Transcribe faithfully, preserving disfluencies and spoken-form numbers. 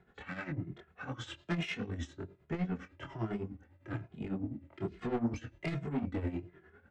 understand how special is the bit of time that you devote every day